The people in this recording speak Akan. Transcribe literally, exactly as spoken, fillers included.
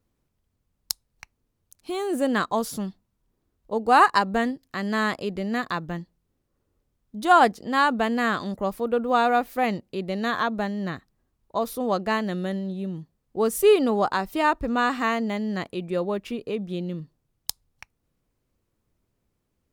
Hindze na ɔso, oguaa aban anaa Edena aban? George n'aban a nkurɔfo dodow ara frɛ no Edena aban na ɔso wɔ Ghanaman yi mu. Wosii no wɔ afe apem ahannan na aduɔwɔtwe abien mu.